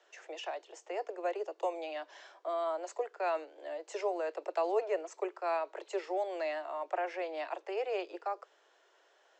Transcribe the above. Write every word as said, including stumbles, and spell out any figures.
вмешательств. И это говорит о том, насколько тяжелая эта патология, насколько протяженные поражения артерии и как